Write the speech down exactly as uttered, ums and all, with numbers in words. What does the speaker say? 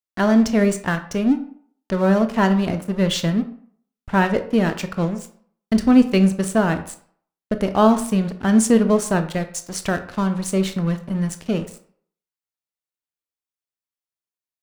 Ellen Terry's acting, the Royal Academy exhibition, private theatricals, and twenty things besides, but they all seemed unsuitable subjects to start conversation with in this case.